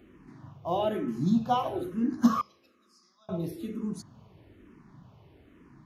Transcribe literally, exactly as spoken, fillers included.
और घी का उस दिन निश्चित रूप से